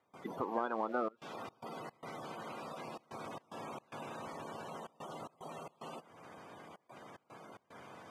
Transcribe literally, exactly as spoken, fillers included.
Put line on those.